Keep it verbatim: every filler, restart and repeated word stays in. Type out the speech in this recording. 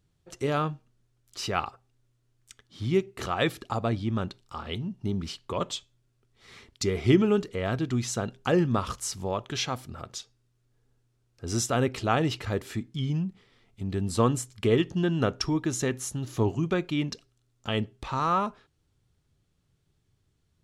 er, tja, hier greift aber jemand ein, nämlich Gott, der Himmel und Erde durch sein Allmachtswort geschaffen hat. Es ist eine Kleinigkeit für ihn, in den sonst geltenden Naturgesetzen vorübergehend ein paar